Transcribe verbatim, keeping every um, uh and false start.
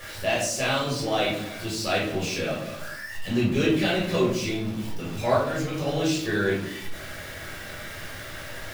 That sounds like discipleship. And the good kind of coaching that partners with the Holy Spirit